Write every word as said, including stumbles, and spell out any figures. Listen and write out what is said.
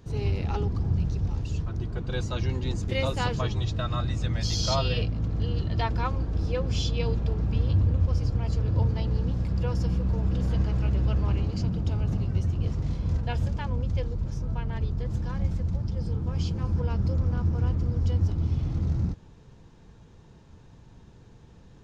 se alocă un echipaj. Adică trebuie să ajungi în spital să, să faci niște analize medicale. Și dacă am eu și eu dubii, nu pot să-i spun acelui om n-ai nimic, vreau să fiu convinsă că într-adevăr nu are nimic și atunci am vrea să-l investighez. Dar sunt anumite lucruri, sunt banalități care se pot rezolva și în ambulatorul neapărat în urgență.